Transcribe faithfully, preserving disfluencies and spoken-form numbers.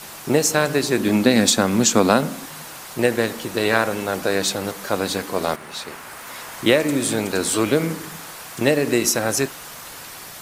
Ne sadece dünde yaşanmış olan, ne belki de yarınlarda yaşanıp kalacak olan bir şey. Yeryüzünde zulüm neredeyse Hazreti